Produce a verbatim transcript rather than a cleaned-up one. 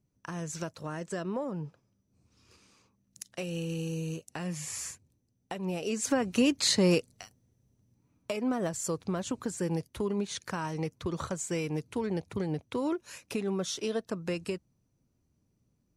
אז ואת רואה את זה המון. אז אני אעיז ואגיד שאין מה לעשות, משהו כזה נטול משקל, נטול חזה, נטול, נטול, נטול, כאילו משאיר את הבגד